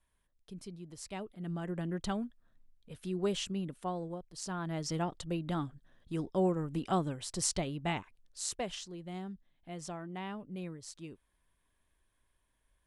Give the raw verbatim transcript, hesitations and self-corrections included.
continued the scout in a muttered undertone. "If you wish me to follow up the sign as it ought to be done, you'll order the others to stay back, especially them as are now nearest you."